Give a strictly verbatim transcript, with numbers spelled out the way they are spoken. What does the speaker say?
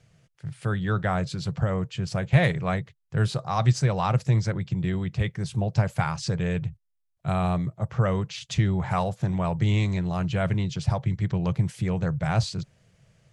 for your guys' approach is like, hey, like there's obviously a lot of things that we can do. We take this multifaceted um, approach to health and well-being and longevity, and just helping people look and feel their best.